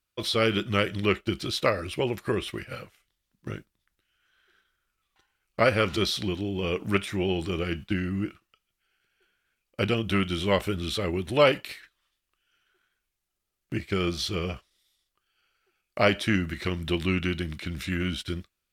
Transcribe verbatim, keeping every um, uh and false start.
outside at night and looked at the stars? Well, of course we have, right? I have this little uh, ritual that I do. I don't do it as often as I would like because uh, I too become deluded and confused and